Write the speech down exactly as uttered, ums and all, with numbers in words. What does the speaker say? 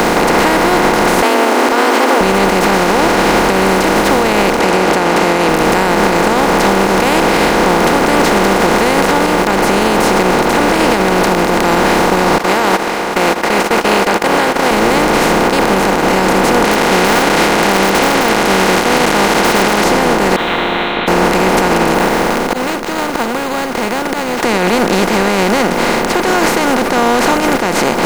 팔북 새로 미는 대상으로 열리는 최초의 백일장 대회입니다. 그래서 전국의 어, 초등, 중등, 고등, 성인까지 지금 삼백여 명 정도가 모였고요. 네, 글쓰기가 끝난 후에는 이 봉사단 대학생 친구들과 다양한 체험활동을 통해서 즐거운 시간들을 백일장입니다. 국립중앙박물관 대강당에서 열린 이 대회에는 초등학생부터 성인까지